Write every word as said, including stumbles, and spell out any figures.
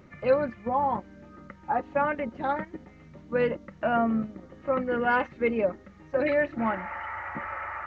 it was wrong. I found a ton with um from the last video. So here's one.